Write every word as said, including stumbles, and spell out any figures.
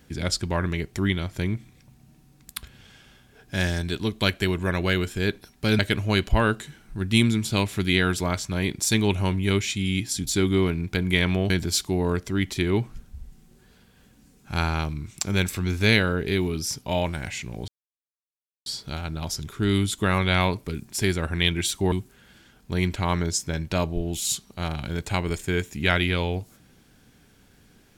He's Escobar to make it three nothing. And it looked like they would run away with it. But in second, Hoy Park redeems himself for the errors last night. Singled home Yoshi, Tsutsugo, and Ben Gamel. Made the score three two. Um, and then from there, it was all Nationals. Uh, Nelson Cruz ground out, but Cesar Hernandez scored. Lane Thomas then doubles uh, in the top of the fifth. Yadiel